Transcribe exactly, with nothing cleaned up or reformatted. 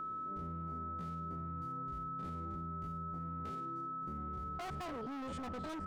Powstał i już na początku